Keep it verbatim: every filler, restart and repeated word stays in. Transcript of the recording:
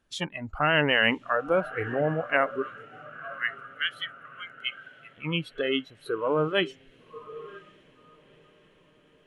and pioneering are thus a normal outgrowth of a progressive growing people in any stage of civilization.